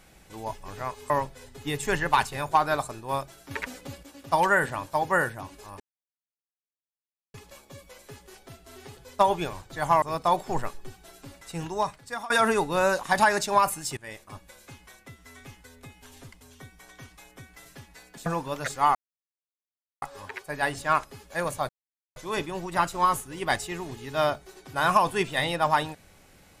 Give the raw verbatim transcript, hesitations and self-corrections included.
多，往上号也确实把钱花在了很多刀刃上、刀背上啊，刀柄这号和刀库上挺多。这号要是有个还差一个青花瓷起飞啊。传说格子十二啊，再加一千二。哎我操！九尾冰狐加青花瓷一百七十五级的男号最便宜的话应该。